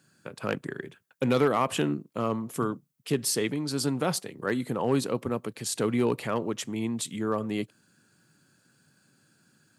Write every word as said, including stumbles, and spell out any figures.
that time period. Another option um, for kids' savings is investing, right? You can always open up a custodial account, which means you're on the